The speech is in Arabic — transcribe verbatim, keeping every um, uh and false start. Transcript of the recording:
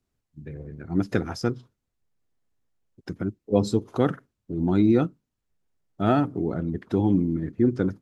ب- عملت العسل، انت فاهم، هو سكر وميه، اه، وقلبتهم فيهم ثلاث